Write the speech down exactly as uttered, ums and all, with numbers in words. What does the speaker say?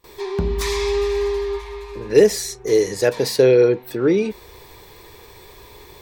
This is episode three.